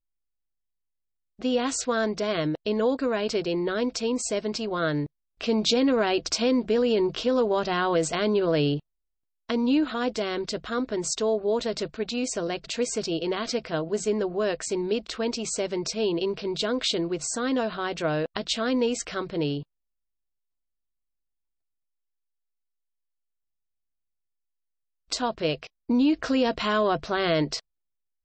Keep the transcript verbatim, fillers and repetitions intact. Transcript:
The Aswan Dam, inaugurated in nineteen seventy-one, can generate ten billion kilowatt-hours annually. A new high dam to pump and store water to produce electricity in Attica was in the works in mid twenty seventeen in conjunction with Sinohydro, a Chinese company. Topic: Nuclear power plant.